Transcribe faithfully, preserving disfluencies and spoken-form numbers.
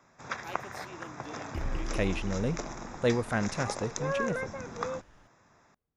Occasionally, they were fantastic and cheerful.